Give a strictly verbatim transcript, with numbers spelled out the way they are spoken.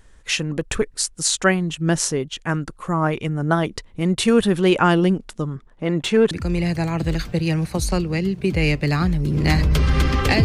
Betwixt the strange message and the cry in the night. Intuitively I linked them. Intuitively. بكم إلى هذا العرض الإخباري المفصل والبداية بالعناوين.